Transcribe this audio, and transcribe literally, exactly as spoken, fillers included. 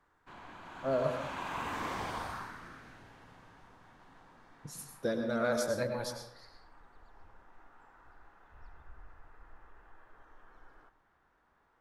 اه. استنى بقى اسالك مثلا.